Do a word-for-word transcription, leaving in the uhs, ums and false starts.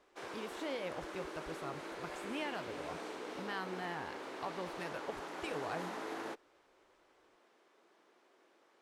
i och för sig är åttioåtta procent vaccinerade då, men eh, av de som är över åttio år